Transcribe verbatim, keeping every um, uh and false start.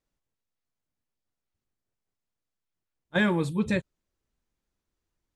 ايوه مظبوط.